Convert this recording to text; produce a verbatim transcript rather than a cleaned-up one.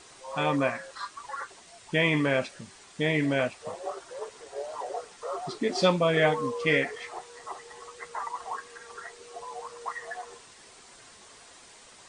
IMAX. Game Master. Game Master. Let's get somebody I can catch.